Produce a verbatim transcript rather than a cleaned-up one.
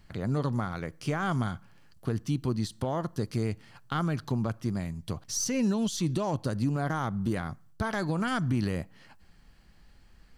normale, che ama quel tipo di sport e che ama il combattimento, se non si dota di una rabbia paragonabile